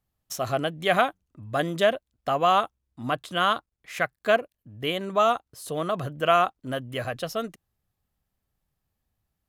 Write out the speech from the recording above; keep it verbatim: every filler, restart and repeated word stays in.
सः नद्यः बञ्जर्, तवा, मच्ना, शक्कर्, देन्वा, सोनभद्रा नद्यः च सन्ति।